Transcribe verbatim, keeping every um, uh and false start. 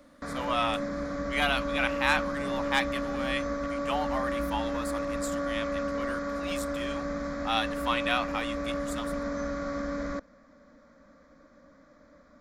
So uh, we got a we got a hat. We're gonna do a little hat giveaway. If you don't already follow us on Instagram and Twitter, please do uh, to find out how you can get yourself some.